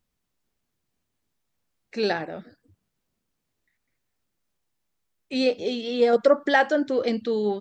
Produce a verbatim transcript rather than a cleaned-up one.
Claro. Y, y- y otro plato en tu, en tu